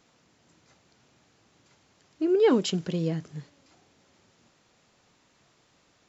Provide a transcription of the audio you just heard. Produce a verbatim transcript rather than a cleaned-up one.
и мне очень приятно.